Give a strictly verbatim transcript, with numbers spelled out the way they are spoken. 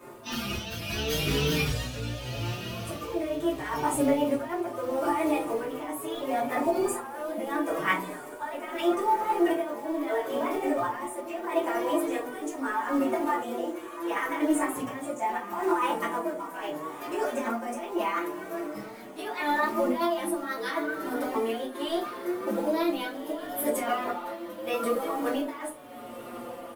Dari kita pasti merindukan pertumbuhan dan komunikasi yang terhubung selalu dengan Tuhan. Oleh karena itu, mari bergabung dalam ibadah kedua setiap hari Kamis jam tujuh malam di tempat ini yang akan disaksikan secara online ataupun offline. Yuk, jangan lupa join ya. Yuk, anak muda yang semangat untuk memiliki hubungan yang kuat secara dan juga komunitas